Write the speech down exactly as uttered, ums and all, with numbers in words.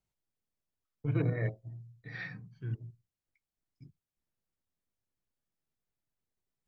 É, sim.